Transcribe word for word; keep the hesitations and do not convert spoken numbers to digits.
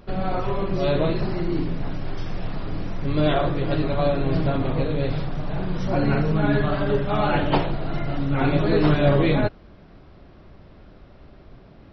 أيضا مما يعرف في حديث قال أنه مستعمل كذا إيش؟ عن يقول ما يرويه